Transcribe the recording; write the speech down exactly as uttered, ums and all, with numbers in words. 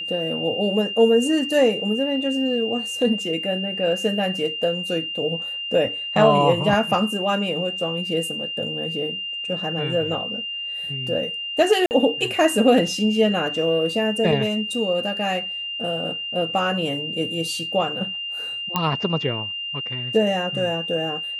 对，我我们我们是对我们这边就是万圣节跟那个圣诞节灯最多，对，还有人哦，家房子外面也会装一些什么灯那些，就还蛮热嗯闹的。嗯对，但是我一嗯开始会很新鲜啦，就现在在这嗯，边住了大概呃呃八年，也也习惯了。哇，这么久，OK，对啊，对嗯啊，对啊。